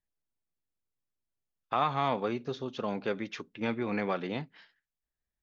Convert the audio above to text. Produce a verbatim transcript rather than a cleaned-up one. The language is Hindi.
हाँ हाँ, वही तो सोच रहा हूँ कि अभी छुट्टियां भी होने वाली हैं।